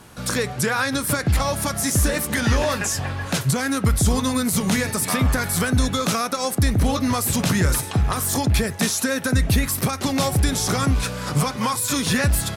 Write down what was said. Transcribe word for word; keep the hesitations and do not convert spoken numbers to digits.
Trägt. Der eine Verkauf hat sich safe gelohnt. Deine Betonungen so weird, das klingt, als wenn du gerade auf den Boden masturbierst. Astrocat, dir stellt deine Kekspackung auf den Schrank. Was machst du jetzt?